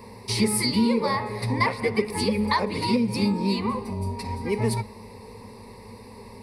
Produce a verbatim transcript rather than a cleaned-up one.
Счастливо наш детектив объединим. Не без...